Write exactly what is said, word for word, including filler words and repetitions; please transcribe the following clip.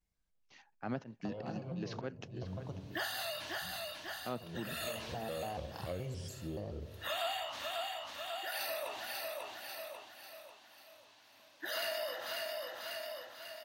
عامة ال- هو ال- انا السكواد. لما كنت اه تقول. عايز